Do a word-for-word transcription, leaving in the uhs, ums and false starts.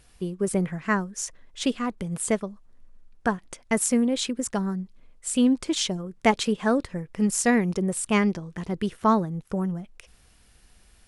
He was in her house, she had been civil, but as soon as she was gone, seemed to show that she held her concerned in the scandal that had befallen Thornwick.